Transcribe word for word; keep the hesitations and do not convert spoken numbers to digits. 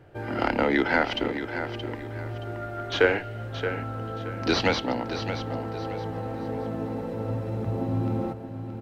I know you have to, you have to, you have to. Sir, sir, sir. Dismiss, Miller, dismiss, Miller, dismiss.